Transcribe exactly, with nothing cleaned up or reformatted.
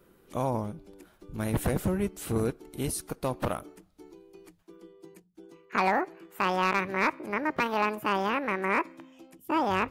Oh, my favorite food is ketoprak. Halo, saya Rahmat. Nama panggilan saya Mamat. Saya